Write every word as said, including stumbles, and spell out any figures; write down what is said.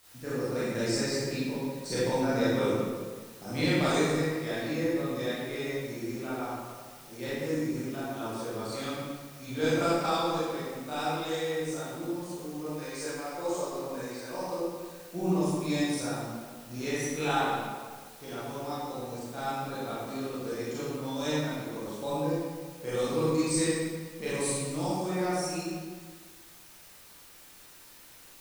de los treinta y seis equipos se pongan de acuerdo. A mí me parece que aquí es donde hay que dirigir la, y hay que dirigir la, la observación. Y yo he tratado de preguntarles a algunos, unos me dicen una cosa, otros me dicen otro. Unos piensan, y es claro, que la forma como están repartidos los derechos no es la que corresponde, pero otros dicen, pero si no fuera así,